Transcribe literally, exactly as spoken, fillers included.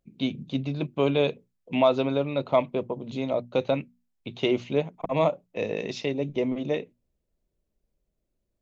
gi- gidilip böyle malzemelerinle kamp yapabileceğin hakikaten keyifli ama e, şeyle gemiyle